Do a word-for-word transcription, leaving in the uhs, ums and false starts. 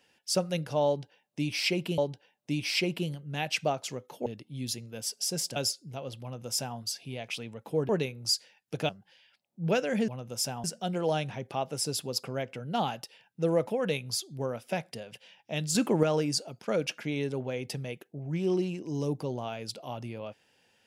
something called the shaking called the shaking Matchbox recorded using this system. As that was one of the sounds he actually recorded recordings because whether his one of the sounds underlying hypothesis was correct or not, the recordings were effective, and Zuccarelli's approach created a way to make really localized audio.